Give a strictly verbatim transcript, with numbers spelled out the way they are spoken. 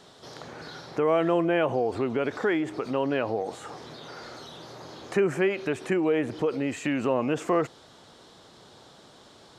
There are no nail holes. We've got a crease, but no nail holes. Two feet, there's two ways of putting these shoes on. This first